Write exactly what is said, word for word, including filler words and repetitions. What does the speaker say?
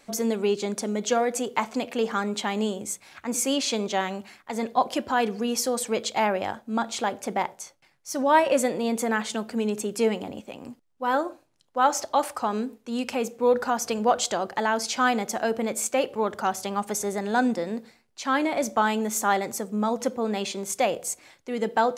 in the region to majority ethnically Han Chinese and see Xinjiang as an occupied resource-rich area, much like Tibet. So why isn't the international community doing anything? Well, whilst Ofcom, the U K's broadcasting watchdog, allows China to open its state broadcasting offices in London, China is buying the silence of multiple nation-states through the Belt